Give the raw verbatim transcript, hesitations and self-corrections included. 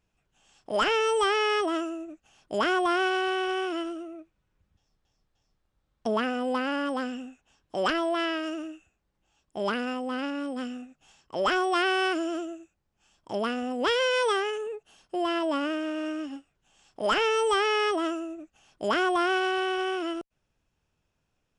La la la, la la. La la la, la la. La la la, la la. La la la, la la. La la la, la la.